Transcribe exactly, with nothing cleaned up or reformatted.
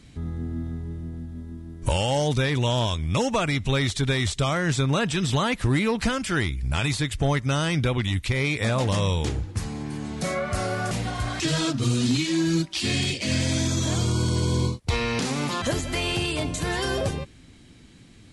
All day long, nobody plays today's stars and legends like Real Country. ninety-six point nine W K L O. W K L O. Who's being true?